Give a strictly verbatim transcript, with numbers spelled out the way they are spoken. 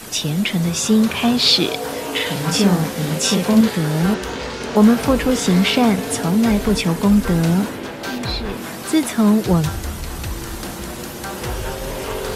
虔诚的心开始，成就一切功德。我们付出行善，从来不求功德。但是自从我